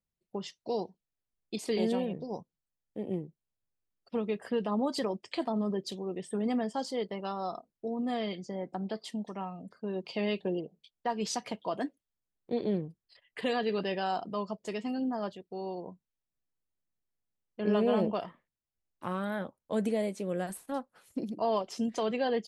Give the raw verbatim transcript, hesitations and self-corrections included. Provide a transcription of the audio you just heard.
있고 싶고, 있을 음, 예정이고, 음, 음. 그러게 그 나머지를 어떻게 나눠야 될지 모르겠어. 왜냐면 사실 내가 오늘 이제 남자친구랑 그 계획을 짜기 시작했거든? 음, 음. 그래가지고 내가 너 갑자기 생각나가지고 연락을 한 음. 거야. 아, 어디 가야 될지 몰라서? 어, 진짜 어디 가야 될지